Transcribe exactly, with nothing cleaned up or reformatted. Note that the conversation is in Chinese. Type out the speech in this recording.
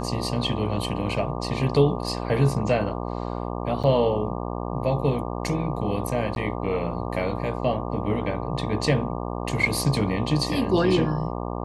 自己想取多少取多少，其实都还是存在的。然后包括中国在这个改革开放，呃，不是改革，这个建就是四九年之前，其实